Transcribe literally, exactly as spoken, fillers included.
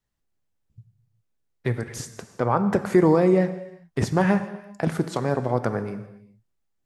ايفرست. طب عندك في رواية اسمها ألف وتسعمية وأربعة وتمانين.